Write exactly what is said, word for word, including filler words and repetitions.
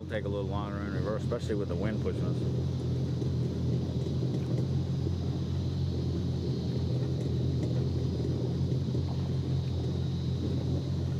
It'll take a little longer in reverse, especially with the wind pushing us.